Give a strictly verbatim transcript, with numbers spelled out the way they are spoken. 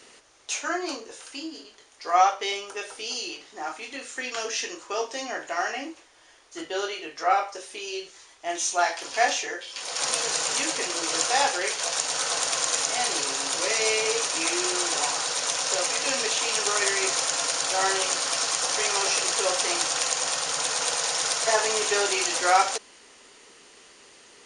turning the feed, dropping the feed. Now if you do free motion quilting or darning, the ability to drop the feed and slack the pressure, you can move the fabric any way you want. So if you're doing machine embroidery, darning, free motion quilting, having the ability to drop the